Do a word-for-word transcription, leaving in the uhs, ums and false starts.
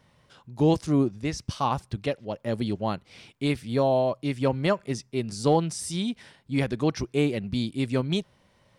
go through this path to get whatever you want. If your if your milk is in zone C, you have to go through A and B. If your meat